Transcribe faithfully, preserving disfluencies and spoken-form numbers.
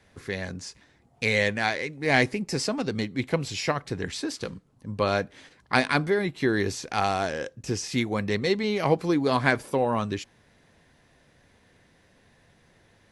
fans. And I, I think to some of them, it becomes a shock to their system. But I, I'm very curious uh, to see one day. Maybe, hopefully, we'll have Thor on the show.